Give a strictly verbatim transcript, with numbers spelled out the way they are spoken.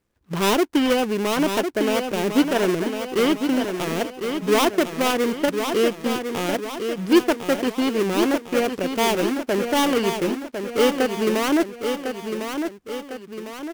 भारतीय विमानपत्तन प्राधिकरणम् ए C R द्वाचत्वारिंशत् ए C R द्विसप्ततिः विमानस्य प्रकारं सञ्चालयितुम् एतद् विमान एतद् विमान एतद् विमान